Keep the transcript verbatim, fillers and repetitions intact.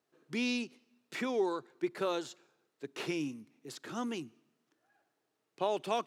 Be pure because the King is coming. Paul talked